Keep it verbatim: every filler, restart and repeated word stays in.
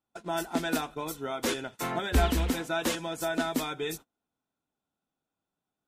Man, I'm a lockout Robin. I'm a lockout Mister Demus and a Bobbin.